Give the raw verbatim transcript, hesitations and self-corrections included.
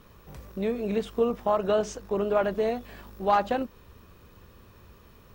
new English school for girls Kurundwad येथे वाचन